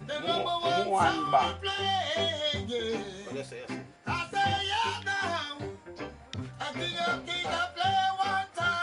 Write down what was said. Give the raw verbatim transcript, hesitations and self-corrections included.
The number one, one song back. Playing, yeah. What you say? I say yeah now. I think I think I play one time.